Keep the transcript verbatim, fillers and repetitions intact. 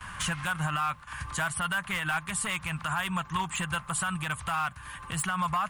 दहशतगर्द हलाक। चारसदा के इलाके से एक इंतहाई मतलूब शिद्दत पसंद गिरफ्तार। इस्लामाबाद